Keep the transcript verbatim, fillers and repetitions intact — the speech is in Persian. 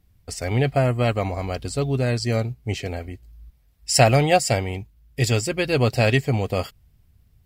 یاسمین پرور و محمد رضا گودرزیان میشنوید. سلام یاسمین، اجازه بده با تعریف مداخل